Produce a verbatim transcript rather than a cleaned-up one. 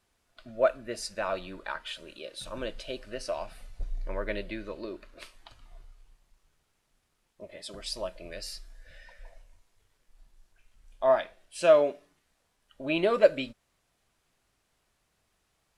what this value actually is. So I'm going to take this off, and we're going to do the loop. Okay, so we're selecting this. All right, so we know that be